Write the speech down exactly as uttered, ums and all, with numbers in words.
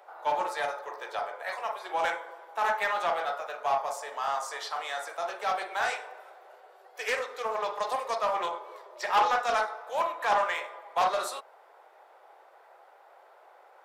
কবর জিয়ারত করতে যাবেন না। এখন আপনি যদি বলেন তারা কেন যাবে না, তাদের বাপ আছে, মা আছে, স্বামী আছে, তাদের কি আবেগ নাই? তো এর উত্তর হলো, প্রথম কথা হলো যে আল্লাহ তাআলা কোন কারণে বা আল্লাহ রাসূল